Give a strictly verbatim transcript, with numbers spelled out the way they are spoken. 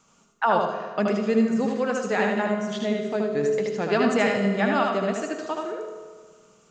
Auch. Und ich bin so froh, dass du der Einladung so schnell gefolgt bist. Echt toll. Wir haben uns ja im Januar auf der Messe getroffen